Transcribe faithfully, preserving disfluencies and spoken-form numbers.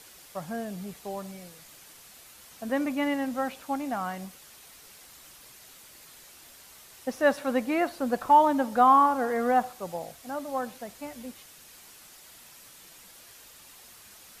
for whom he foreknew. And then beginning in verse twenty-nine, it says, for the gifts of the calling of God are irrevocable. In other words, they can't be changed.